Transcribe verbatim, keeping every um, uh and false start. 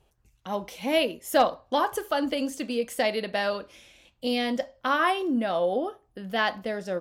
Okay, so lots of fun things to be excited about. And I know that there's a